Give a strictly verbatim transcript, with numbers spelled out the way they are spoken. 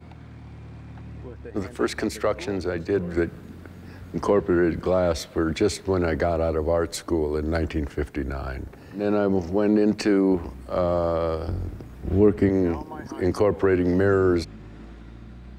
The first constructions I did that incorporated glass were just when I got out of art school in nineteen fifty-nine. Then I went into uh, working, incorporating mirrors.